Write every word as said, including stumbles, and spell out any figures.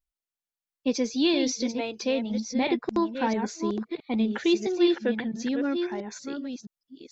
It is used in maintaining medical privacy and increasingly for consumer privacy.